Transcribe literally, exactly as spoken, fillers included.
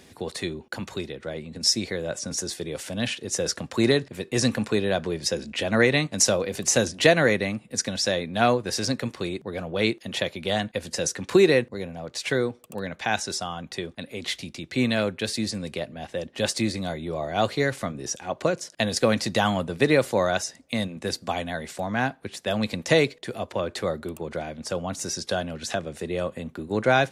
equal to completed, right? You can see here that since this video finished, it says completed. If it isn't completed, I believe it says generating. And so if it says generating, it's going to say, no, this isn't complete. We're going to wait and check again. If it says completed, we're going to know it's true. We're going to pass this on to an H T T P node, just using the get method, just using our U R L here from these outputs. And it's going to download the video for us in this binary format, which then we can take to upload to our Google Drive. And so once this is done, you'll just have a video in Google Drive.